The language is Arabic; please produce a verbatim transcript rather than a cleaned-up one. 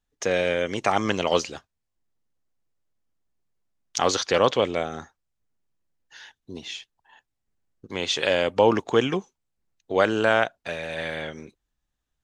مية عام من العزلة. عاوز اختيارات ولا؟ ماشي. ماشي، آه باولو كويلو، ولا آه